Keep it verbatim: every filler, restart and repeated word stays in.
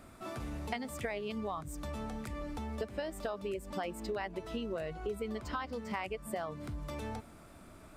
An Australian wasp. The first obvious place to add the keyword is in the title tag itself.